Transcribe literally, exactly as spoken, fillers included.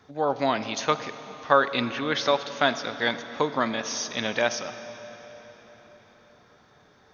World War One, he took part in Jewish self-defense against pogromists in Odessa.